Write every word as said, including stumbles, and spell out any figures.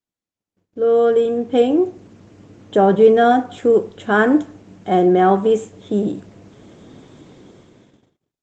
Loh Lik Peng, Georgette Chen, and Mavis Hee.